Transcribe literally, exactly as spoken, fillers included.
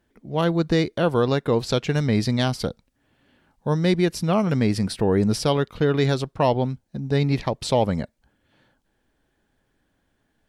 Why would they ever let go of such an amazing asset? Or maybe it's not an amazing story and the seller clearly has a problem and they need help solving it.